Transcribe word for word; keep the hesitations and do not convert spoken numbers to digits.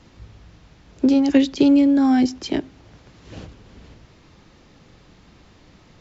день рождения насти